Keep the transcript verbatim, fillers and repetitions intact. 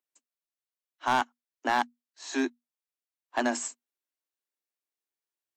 は、な、す、話す。